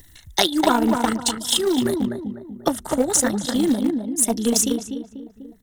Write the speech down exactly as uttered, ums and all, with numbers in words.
You are in fact human. Of course I'm human, said Lucy.